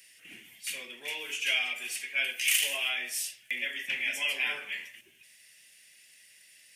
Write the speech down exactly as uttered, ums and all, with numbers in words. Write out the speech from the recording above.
So the roller's job is to kind of equalize everything as it's happening.